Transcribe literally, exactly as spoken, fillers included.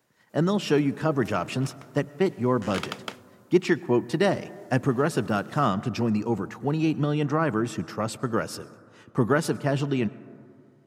And they'll show you coverage options that fit your budget. Get your quote today at Progressive dot com to join the over twenty-eight million drivers who trust Progressive. Progressive Casualty and